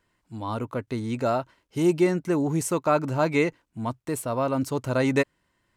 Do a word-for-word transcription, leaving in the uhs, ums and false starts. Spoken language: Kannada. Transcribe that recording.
ಮಾರುಕಟ್ಟೆ ಈಗ ಹೇಗೇಂತ್ಲೇ ಊಹಿಸೋಕಾಗ್ದ್ಹಾಗೆ ಮತ್ತೆ ಸವಾಲನ್ಸೋ ಥರ ಇದೆ.